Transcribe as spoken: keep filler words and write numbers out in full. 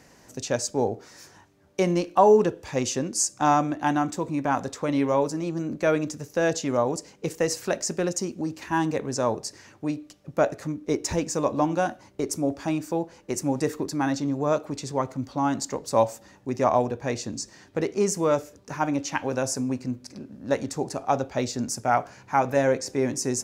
the chest wall. In the older patients, um, and I'm talking about the twenty-year-olds and even going into the thirty-year-olds, if there's flexibility, we can get results. We, but it takes a lot longer, it's more painful, it's more difficult to manage in your work, which is why compliance drops off with your older patients. But it is worth having a chat with us, and we can let you talk to other patients about how their experiences